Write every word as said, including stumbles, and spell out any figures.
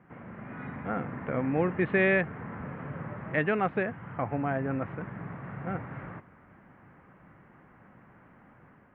তো মোৰ পিছে এজন আছে, শাহুমা এজন আছে।